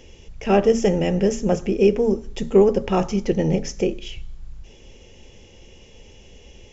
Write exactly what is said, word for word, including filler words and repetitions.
Cadres and members must be able to grow the party to the next stage.